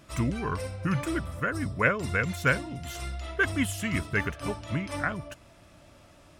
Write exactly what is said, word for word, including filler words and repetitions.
door, who do it very well themselves. Let me see if they could help me out.